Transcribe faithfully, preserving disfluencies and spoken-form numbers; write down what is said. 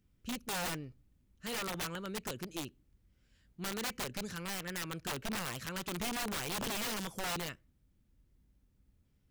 พี่เตือนให้เราระวังแล้วมันไม่เกิดขึ้นอีกมันไม่ได้เกิดขึ้นครั้งแรกนะนะมันเกิดขึ้นมาหลายครั้งแล้วจนพี่ไม่ไหวพี่ให้เรามาคุยเนี่ย